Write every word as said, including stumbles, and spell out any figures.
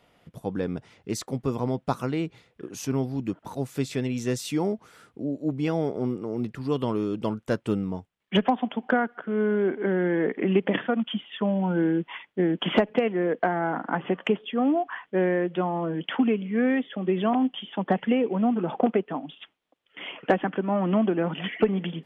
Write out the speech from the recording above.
problème. Est-ce qu'on peut vraiment parler, selon vous, de professionnalisation ou, ou bien on, on est toujours dans le, dans le tâtonnement ? Je pense en tout cas que euh, les personnes qui sont euh, euh, qui s'attellent à, à cette question euh, dans euh, tous les lieux sont des gens qui sont appelés au nom de leurs compétences, pas simplement au nom de leur disponibilité.